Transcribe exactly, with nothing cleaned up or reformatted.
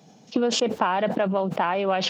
que você para para voltar, eu acho